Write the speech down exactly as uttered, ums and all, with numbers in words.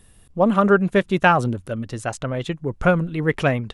one hundred fifty thousand of them, it is estimated, were permanently reclaimed.